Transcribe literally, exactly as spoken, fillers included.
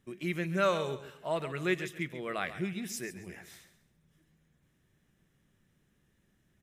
even though all the religious people were like, who you sitting with?